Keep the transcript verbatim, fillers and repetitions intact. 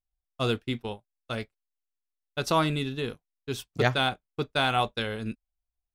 other people. Like, that's all you need to do. Just put yeah. that put that out there, and